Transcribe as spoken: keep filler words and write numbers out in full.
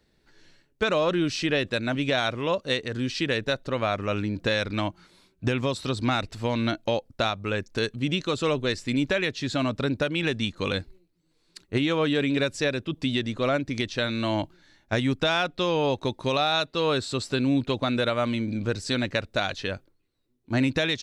Però riuscirete a navigarlo e riuscirete a trovarlo all'interno del vostro smartphone o tablet. Vi dico solo questo, in Italia ci sono trentamila edicole e io voglio ringraziare tutti gli edicolanti che ci hanno aiutato, coccolato e sostenuto quando eravamo in versione cartacea. Ma in Italia